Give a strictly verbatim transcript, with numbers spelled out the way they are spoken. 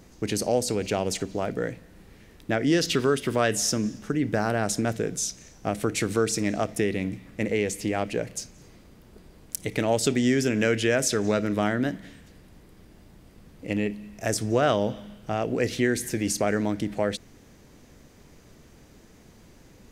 which is also a JavaScript library. Now, E S Traverse provides some pretty badass methods uh, for traversing and updating an A S T object. It can also be used in a Node.js or web environment, and it, as well, uh, adheres to the SpiderMonkey parse.